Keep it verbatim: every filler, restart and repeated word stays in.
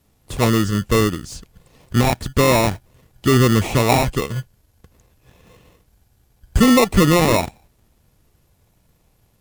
twenties and thirties. Max Baer gave him a shellacking. Primo Carrera